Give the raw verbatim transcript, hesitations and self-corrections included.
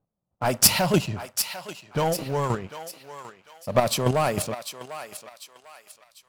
I tell you, I tell you, don't worry about your life, about your life, about your life, about your life.